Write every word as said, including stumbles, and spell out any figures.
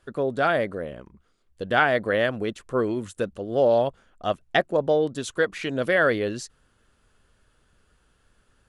graphical diagram, the diagram which proves that the law of equable description of areas